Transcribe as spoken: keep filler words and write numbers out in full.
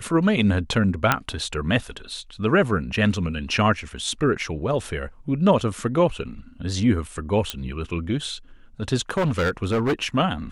If Romaine had turned Baptist or Methodist, the reverend gentleman in charge of his spiritual welfare would not have forgotten, as you have forgotten, you little goose, that his convert was a rich man.